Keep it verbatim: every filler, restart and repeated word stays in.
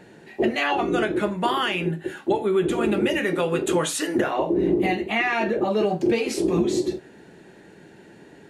And now I'm going to combine what we were doing a minute ago with Torsindo and add a little bass boost.